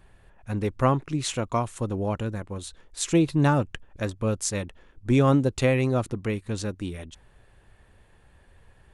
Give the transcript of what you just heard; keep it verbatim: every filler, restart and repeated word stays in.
And they promptly struck off for the water that was straightened out, as Bert said, beyond the tearing of the breakers at the edge.